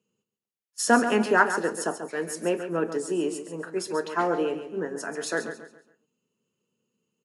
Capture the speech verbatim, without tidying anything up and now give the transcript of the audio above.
Some antioxidant supplements may promote disease and increase mortality in humans under certain